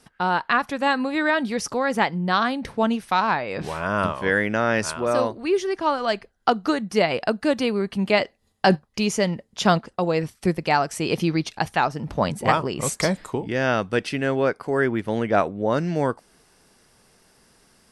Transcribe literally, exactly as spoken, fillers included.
Uh, after that movie round, your score is at nine twenty-five. Wow. Very nice. Wow. Well, so we usually call it like a good day. A good day where we can get a decent chunk away through the galaxy if you reach a thousand points wow. at least. Okay, cool. Yeah, but you know what, Corey? We've only got one more